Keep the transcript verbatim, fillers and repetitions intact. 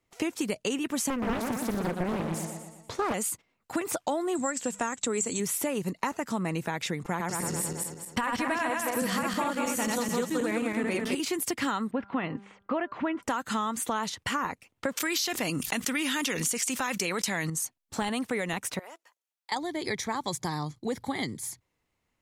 fifty to eighty percent more sustainable brands. Plus, Quince only works with factories that use safe and ethical manufacturing practices. Pack your bags with high-quality essentials you'll be wearing for vacations to come with Quince. Go to quince.com slash pack for free shipping and three sixty-five day returns. Planning for your next trip? Elevate your travel style with Quince.